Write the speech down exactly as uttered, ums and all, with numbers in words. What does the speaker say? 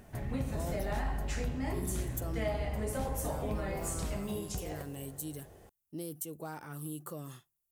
With the filler treatment, the results are almost immediate. Nigeria na-echekwa ahụike ọha.